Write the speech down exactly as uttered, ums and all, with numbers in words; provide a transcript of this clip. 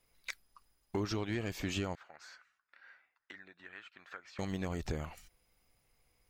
Aujourd'hui réfugié en France, il ne dirige qu'une faction minoritaire.